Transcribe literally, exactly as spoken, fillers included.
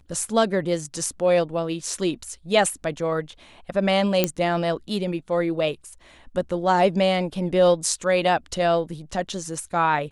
The sluggard is despoiled while he sleeps. Yes, by George, if a man lays down, they'll eat him before he wakes. But the live man can build straight up till he touches the sky.